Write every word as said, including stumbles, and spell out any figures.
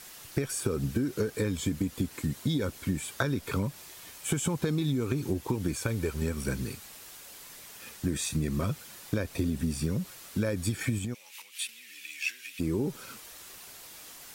personnes de E L G B T Q I A plus, à l'écran se sont améliorées au cours des cinq dernières années. Le cinéma, la télévision, la diffusion en continu et les jeux vidéo